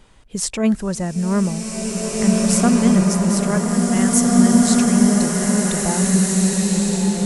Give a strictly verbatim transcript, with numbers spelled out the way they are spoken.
His strength was abnormal, and for some minutes the struggling mass of men streamed and moved about him.